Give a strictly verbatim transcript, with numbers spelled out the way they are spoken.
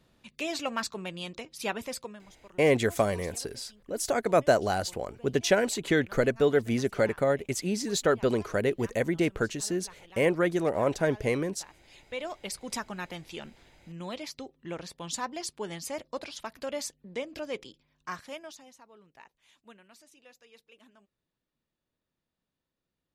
And your finances. Let's talk about that last one. With the Chime Secured Credit Builder Visa Credit Card, it's easy to start building credit with everyday purchases and regular on-time payments. Pero escucha con atención. No eres tú. Los responsables pueden ser otros factores dentro de ti, ajenos a esa voluntad. Bueno, no sé si lo estoy explicando.